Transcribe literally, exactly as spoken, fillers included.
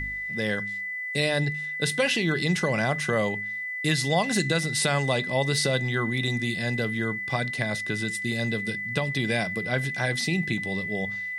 there. And especially your intro and outro, as long as it doesn't sound like all of a sudden you're reading the end of your podcast because it's the end of the – don't do that. But I've I've seen people that will